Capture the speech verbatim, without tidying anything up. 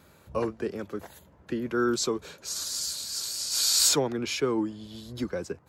of the amphitheater, so so I'm gonna show you guys it.